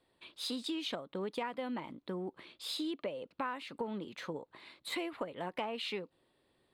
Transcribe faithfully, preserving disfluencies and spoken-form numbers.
袭击首都加德满都西北八十公里处，摧毁了该市